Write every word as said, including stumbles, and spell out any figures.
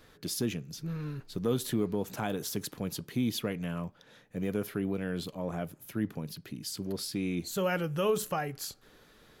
decisions. Mm. So those two are both tied at six points apiece right now, and the other three winners all have three points apiece. So we'll see. So out of those fights,